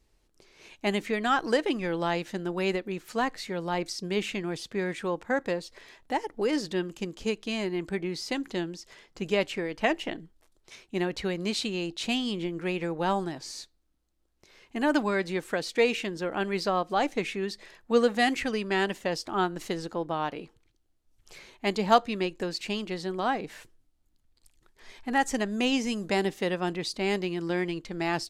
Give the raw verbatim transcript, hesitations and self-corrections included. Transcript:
And if you're not living your life in the way that reflects your life's mission or spiritual purpose, that wisdom can kick in and produce symptoms to get your attention, you know, to initiate change and greater wellness. In other words, your frustrations or unresolved life issues will eventually manifest on the physical body, and to help you make those changes in life. And that's an amazing benefit of understanding and learning to master